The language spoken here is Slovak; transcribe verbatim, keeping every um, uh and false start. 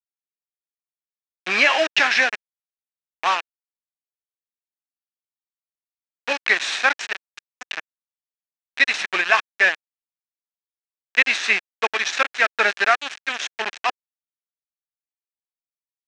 Neuťažené. Veľké srdce. Kedy si boli ľahké. Kedy si to boli srdcia, ktoré s radosťou spolu s